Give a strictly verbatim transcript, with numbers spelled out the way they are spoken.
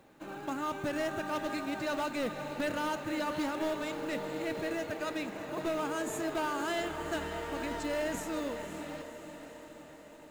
මහා පෙරේතකමකින් හිටියා වගේ මේ රාත්‍රියේ අපි හැමෝම ඉන්නේ මේ පෙරේතකමින් ඔබ වහන්සේව අහන්න මගේ ජේසු